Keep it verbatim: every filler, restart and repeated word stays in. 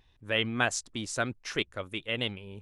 They must be some trick of the enemy.